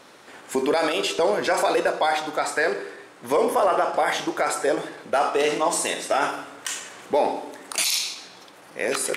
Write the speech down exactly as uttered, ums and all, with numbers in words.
futuramente. Então eu já falei da parte do castelo, vamos falar da parte do castelo da P R novecentos, tá? Bom, essa